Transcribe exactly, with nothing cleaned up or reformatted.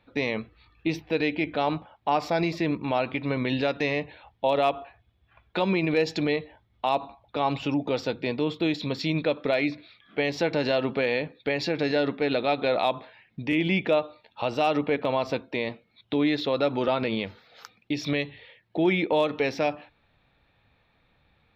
सकते हैं। इस तरह के काम आसानी से मार्केट में मिल जाते हैं और आप कम इन्वेस्ट में आप काम शुरू कर सकते हैं। दोस्तों इस मशीन का प्राइस पैंसठ हज़ार रुपये है। पैंसठ हज़ार रुपये लगाकर आप डेली का हज़ार रुपये कमा सकते हैं, तो ये सौदा बुरा नहीं है। इसमें कोई और पैसा